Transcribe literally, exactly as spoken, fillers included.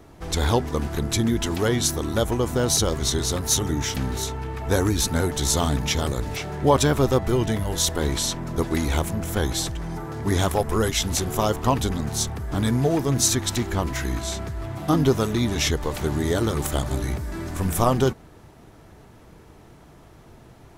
to help them continue to raise the level of their services and solutions. There is no design challenge, whatever the building or space, that we haven't faced. We have operations in five continents and in more than sixty countries. Under the leadership of the Riello family, from founder